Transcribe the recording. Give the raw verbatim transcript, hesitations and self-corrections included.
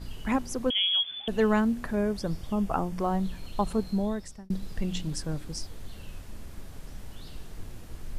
Perhaps it was that the round curves and plump outline offered more extended pinching surface.